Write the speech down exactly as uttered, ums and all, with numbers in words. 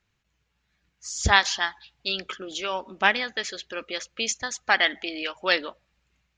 Sasha incluyó varias de sus propias pistas para el videojuego.